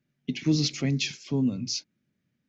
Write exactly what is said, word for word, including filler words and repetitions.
It was a strange fulness.